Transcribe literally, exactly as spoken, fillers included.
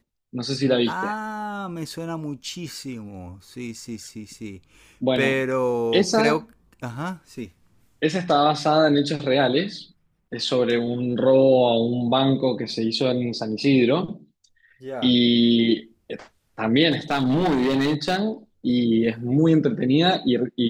No sé si la viste. Ah, me suena muchísimo. Sí, sí, sí, sí. Bueno, Pero esa, creo... Ajá, sí. esa está basada en hechos reales. Es sobre un robo a un banco que se hizo en San Isidro. Ya. Y también está muy bien hecha y es muy entretenida y,